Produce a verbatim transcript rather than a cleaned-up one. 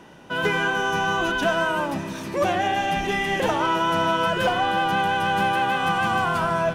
Future, when did our life